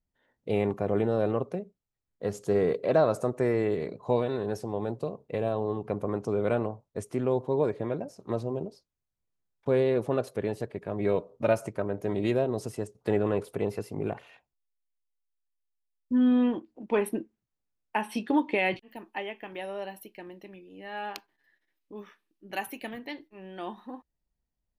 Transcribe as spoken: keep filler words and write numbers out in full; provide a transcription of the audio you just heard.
en Carolina del Norte. Este, era bastante joven en ese momento, era un campamento de verano, estilo Juego de Gemelas, más o menos. Fue, fue una experiencia que cambió drásticamente mi vida. No sé si has tenido una experiencia similar. Mm, pues así como que haya, cam- haya cambiado drásticamente mi vida, uf, drásticamente no,